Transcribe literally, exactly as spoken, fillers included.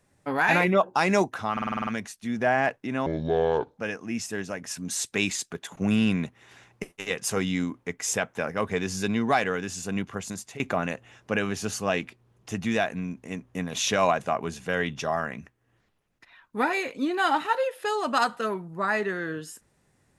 All right. And I know I know comics do that, you know, a lot, but at least there's like some space between it, so you accept that, like, okay, this is a new writer, or this is a new person's take on it. But it was just like, to do that in in, in a show, I thought was very jarring. Right. You know, how do you feel about the writers